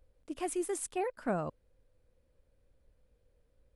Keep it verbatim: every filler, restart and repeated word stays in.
Because he's a scarecrow.